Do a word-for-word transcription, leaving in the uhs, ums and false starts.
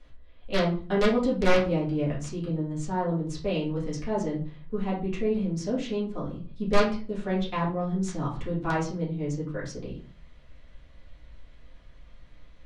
and, unable to bear the idea of seeking an asylum in Spain with his cousin, who had betrayed him so shamefully, he begged the French admiral himself to advise him in his adversity.